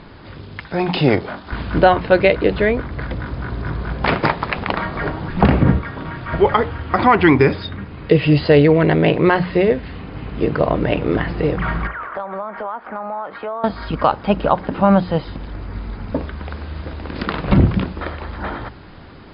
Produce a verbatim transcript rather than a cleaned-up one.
Thank you. Don't forget your drink. Well, I, I can't drink this. If you say you want to make massive, you gotta make massive. Don't belong to us no more, it's yours. You gotta take it off the premises.